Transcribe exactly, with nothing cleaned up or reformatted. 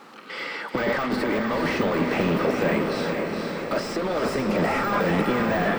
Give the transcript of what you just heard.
When it comes to emotionally painful things, a similar thing can happen in that